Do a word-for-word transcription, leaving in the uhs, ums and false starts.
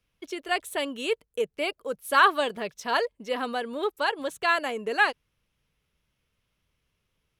चलचित्रक सङ्गीत एतेक उत्साहवर्धक छल जे हमर मुँह पर मुस्कान आनि देलक।